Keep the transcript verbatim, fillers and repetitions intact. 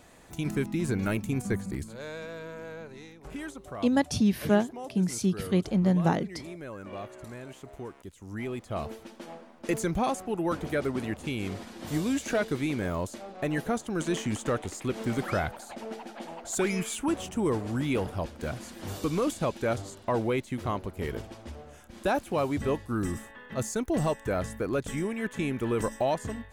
nineteen fifties and nineteen sixties. Immer tiefer ging Siegfried in den Wald. It's impossible to work together with your team, you lose track of emails, and your customers' issues start to slip through the cracks. So you switch to a real help desk, but most help desks are way too complicated. That's why we built Groove, a simple help desk that lets you and your team deliver awesome,